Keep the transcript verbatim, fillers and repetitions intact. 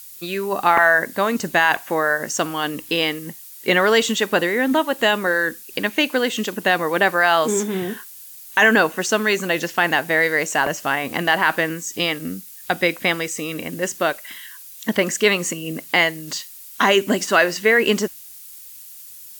you are going to bat for someone in in a relationship, whether you're in love with them or in a fake relationship with them or whatever else. Mm-hmm. I don't know. For some reason, I just find that very, very satisfying. And that happens in a big family scene in this book, a Thanksgiving scene. And I like, so I was very into